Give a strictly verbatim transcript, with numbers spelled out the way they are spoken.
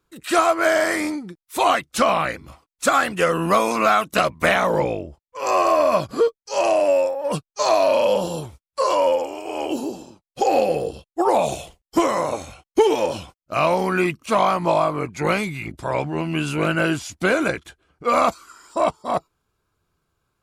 Coming! Fight time! Time to roll out the barrel! Oh! Oh! Oh! Oh! Oh! Oh! Oh! Oh! The only time I have a drinking problem is when I spill it.